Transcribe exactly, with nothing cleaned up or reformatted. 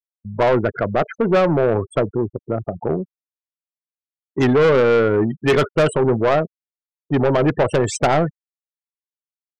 base d'acrobate. Je faisais mon salto sur place encore. Et là, euh, les recruteurs sont venus me voir. Ils m'ont demandé de passer un stage.